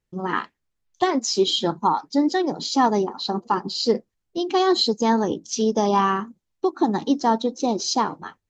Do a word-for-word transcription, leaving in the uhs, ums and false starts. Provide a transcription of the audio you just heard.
啦。但其实哈，真正有效的养生方式，应该要时间累积的呀，不可能一招就见效嘛。